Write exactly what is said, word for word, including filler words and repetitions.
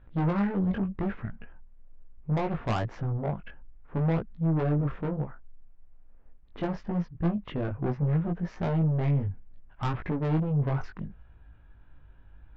You are a little different, modified somewhat from what you were before, just as Beecher was never the same man after reading Ruskin.